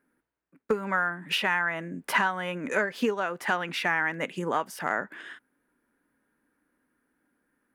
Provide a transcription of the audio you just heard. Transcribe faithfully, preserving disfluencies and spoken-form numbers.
Boomer Sharon telling, or Hilo telling Sharon that he loves her.